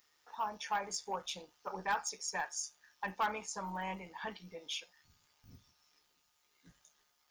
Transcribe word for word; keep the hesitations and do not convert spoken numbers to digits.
Pond tried his fortune, but without success, on farming some land in Huntingdonshire.